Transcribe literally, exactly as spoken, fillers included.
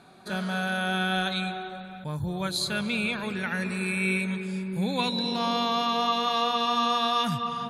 السماء وهو السميع العليم هو الله